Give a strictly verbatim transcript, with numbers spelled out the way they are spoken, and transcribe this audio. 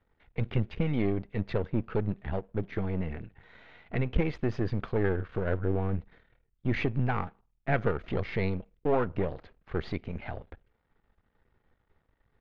and continued until he couldn't help but join in. And in case this isn't clear for everyone, you should not ever feel shame or guilt for seeking help.